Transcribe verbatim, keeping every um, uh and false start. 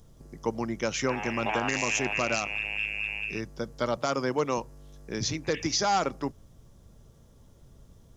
comunicación que mantenemos es para eh, tratar de, bueno, eh, sintetizar tu